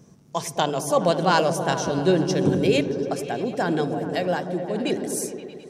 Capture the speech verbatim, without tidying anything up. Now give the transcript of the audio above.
Aztán a szabad választáson döntsön a nép, aztán utána majd meglátjuk, hogy mi lesz.